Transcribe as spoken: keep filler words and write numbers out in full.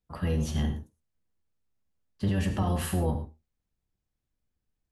亏钱，这就是暴富。